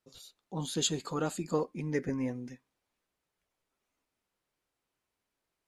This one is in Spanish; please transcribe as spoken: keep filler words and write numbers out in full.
Records, un sello discográfico independiente.